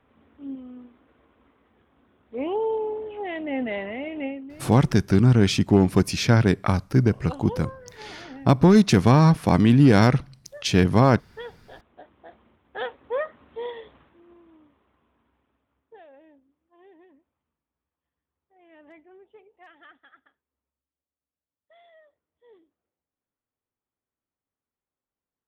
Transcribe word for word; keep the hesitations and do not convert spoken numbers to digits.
Foarte tânără și cu o înfățișare atât de plăcută. Apoi ceva familiar, ceva...